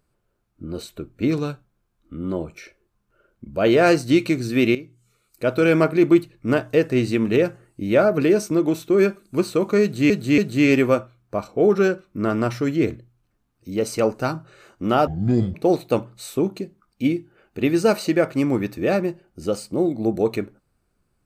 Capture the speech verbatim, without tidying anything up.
Наступила ночь. Боясь диких зверей, которые могли быть на этой земле, я влез на густое высокое де де дерево, похожее на нашу ель. Я сел там, на одном толстом суке, и, привязав себя к нему ветвями, заснул глубоким